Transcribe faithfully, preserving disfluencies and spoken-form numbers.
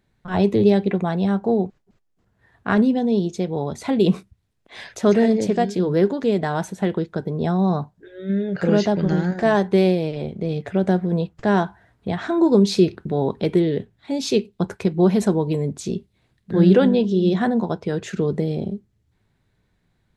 아이들 이야기로 많이 하고 아니면은 이제 뭐 살림. 저는 제가 지금 살림. 외국에 나와서 살고 있거든요. 음, 그러다 그러시구나. 보니까, 네, 네, 그러다 보니까 그냥 한국 음식, 뭐 애들 한식 어떻게 뭐 해서 먹이는지, 뭐 이런 얘기 음, 하는 것 같아요, 주로. 네.